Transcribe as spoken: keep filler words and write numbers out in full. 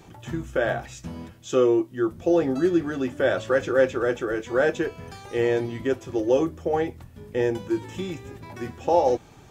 too fast. So you're pulling really, really fast. Ratchet, ratchet, ratchet, ratchet, ratchet, and you get to the load point, and the teeth, the pawl,